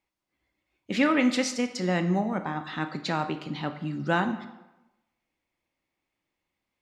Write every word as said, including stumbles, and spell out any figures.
If you're interested to learn more about how Kajabi can help you run